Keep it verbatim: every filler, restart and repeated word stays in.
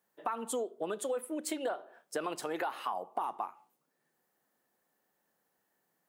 帮助我们作为父亲的怎么样成为一个好爸爸。